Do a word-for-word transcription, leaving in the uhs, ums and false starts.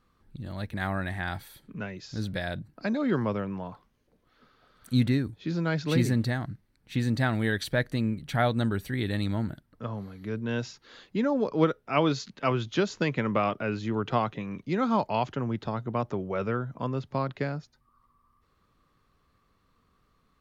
You know, like an hour and a half. Nice. It was bad. I know your mother-in-law. You do. She's a nice lady. She's in town. She's in town. We are expecting child number three at any moment. Oh my goodness. You know what, what I was I was just thinking about as you were talking. You know how often we talk about the weather on this podcast?